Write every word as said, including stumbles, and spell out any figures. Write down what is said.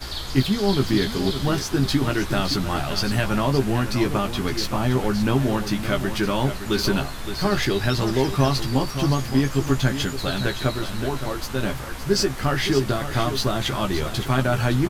If you own a vehicle with less than two hundred thousand miles and have an auto warranty about to expire or no warranty coverage at all, listen up. CarShield has a low-cost month-to-month vehicle protection plan that covers more parts than ever. Visit carshield dot com slash audio to find out how you